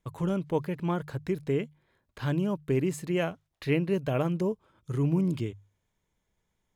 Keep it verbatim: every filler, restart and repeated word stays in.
ᱟᱹᱠᱷᱩᱲᱟᱱ ᱯᱚᱠᱮᱴᱢᱟᱨ ᱠᱷᱟᱹᱛᱤᱨᱛᱮ ᱛᱷᱟᱹᱱᱤᱭᱚ ᱯᱮᱨᱤᱥ ᱨᱮᱭᱟᱜ ᱴᱨᱮᱱ ᱨᱮ ᱫᱟᱲᱟᱱ ᱫᱚ ᱨᱩᱢᱩᱧ ᱜᱮ ᱾